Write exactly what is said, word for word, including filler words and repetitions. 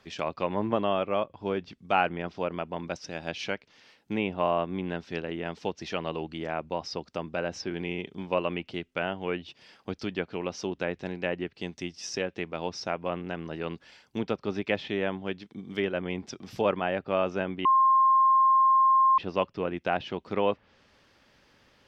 is alkalmam van arra, hogy bármilyen formában beszélhessek. Néha mindenféle ilyen focis analógiába szoktam beleszőni valamiképpen, hogy, hogy tudjak róla szót ejteni, de egyébként így széltében, hosszában nem nagyon mutatkozik esélyem, hogy véleményt formáljak az en bé á és az aktualitásokról.